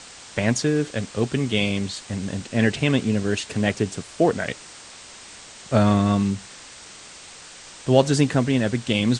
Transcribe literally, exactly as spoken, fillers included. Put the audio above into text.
expansive and open games and an entertainment universe connected to Fortnite. Um, the Walt Disney Company and Epic Games